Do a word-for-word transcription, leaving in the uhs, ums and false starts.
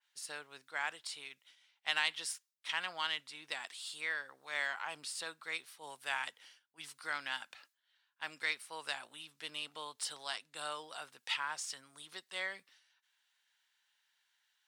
episode with gratitude. And I just kind of want to do that here, where I'm so grateful that we've grown up. I'm grateful that we've been able to let go of the past and leave it there.